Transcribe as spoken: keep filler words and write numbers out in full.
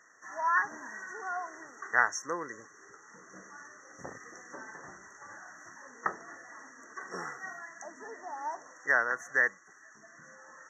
Walk slowly. Yeah, slowly. Is it dead? Yeah, that's dead.